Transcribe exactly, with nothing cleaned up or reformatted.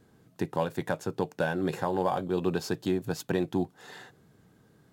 ty kvalifikace top deset. Michal Novák byl do deseti ve sprintu.